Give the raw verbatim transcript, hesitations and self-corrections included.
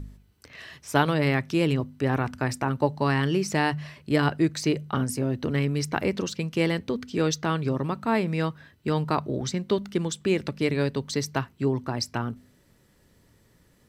Sanoja ja kielioppia ratkaistaan koko ajan lisää ja yksi ansioituneimmista etruskin kielen tutkijoista on Jorma Kaimio, jonka uusin tutkimus piirtokirjoituksista julkaistaan.